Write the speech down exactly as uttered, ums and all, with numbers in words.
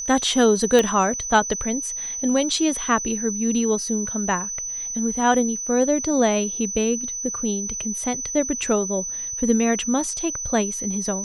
"That shows a good heart," thought the prince, "and when she is happy her beauty will soon come back." And without any further delay he begged the queen to consent to their betrothal, for the marriage must take place in his own